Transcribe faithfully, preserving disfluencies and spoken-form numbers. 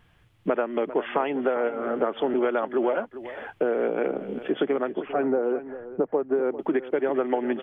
Mme Cosine dans, dans son nouvel emploi. Euh, c'est sûr que Mme Cosine n'a pas de, beaucoup d'expérience dans le monde